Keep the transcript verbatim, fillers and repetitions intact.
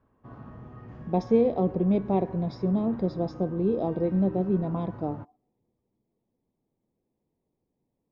Va ser el primer parc nacional que es va establir al Regne de Dinamarca.